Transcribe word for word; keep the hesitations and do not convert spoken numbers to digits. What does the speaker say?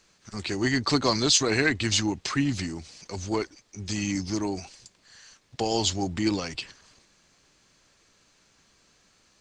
Okay, we can click on this right here. It gives you a preview of what the little balls will be like.